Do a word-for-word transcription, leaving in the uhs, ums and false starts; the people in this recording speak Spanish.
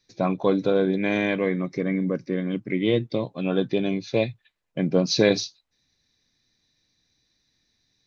están cortos de dinero y no quieren invertir en el proyecto o no le tienen fe. Entonces,